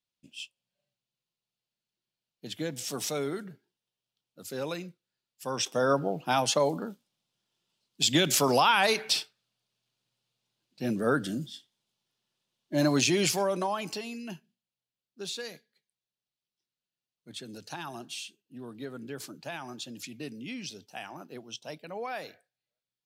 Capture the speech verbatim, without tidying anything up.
It's good for food, the filling, first parable, householder. It's good for light, ten virgins. And it was used for anointing the sick, which in the talents, you were given different talents, and if you didn't use the talent, it was taken away.